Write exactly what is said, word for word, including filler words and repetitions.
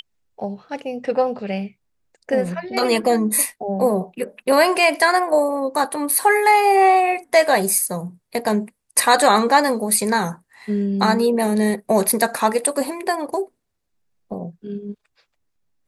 어, 하긴 그건 그래. 그 응. 난 설레긴 약간, 한데, 어, 어, 여, 여행 계획 짜는 거가 좀 설렐 때가 있어. 약간 자주 안 가는 곳이나 음, 아니면은, 어, 진짜 가기 조금 힘든 곳? 어, 음.